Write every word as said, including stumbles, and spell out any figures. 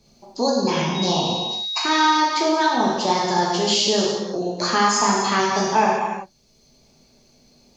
不难耶，它就让我觉得就是五趴、三趴跟二。